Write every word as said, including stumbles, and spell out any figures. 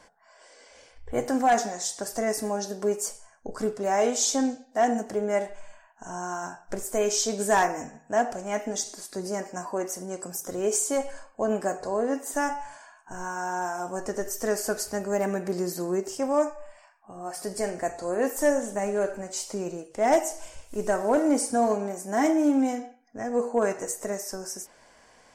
При этом важно, что стресс может быть укрепляющим, да, например, предстоящий экзамен. Да, понятно, что студент находится в неком стрессе, он готовится, вот этот стресс, собственно говоря, мобилизует его. Студент готовится, сдает на четыре и пять и, довольный, с новыми знаниями, да, выходит из стрессового состояния.